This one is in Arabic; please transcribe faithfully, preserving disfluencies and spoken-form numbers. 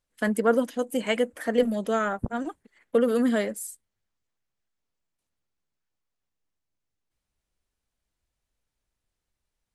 فانت برضو هتحطي حاجة تخلي الموضوع فاهمة كله بيقوم يهيص.